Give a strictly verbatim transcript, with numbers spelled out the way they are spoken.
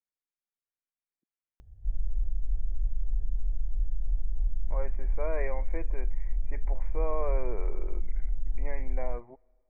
Ouais, c'est ça, et en fait, c'est pour ça, euh, bien, il a